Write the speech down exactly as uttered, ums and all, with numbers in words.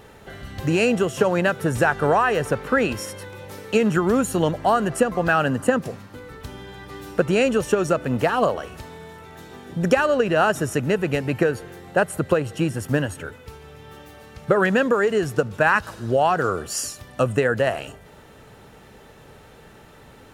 The angel showing up to Zacharias, a priest, in Jerusalem on the Temple Mount in the temple. But the angel shows up in Galilee. The Galilee to us is significant because that's the place Jesus ministered. But remember, it is the backwaters of their day.